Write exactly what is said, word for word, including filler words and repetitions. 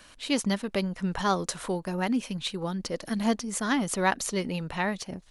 She has never been compelled to forego anything she wanted, and her desires are absolutely imperative.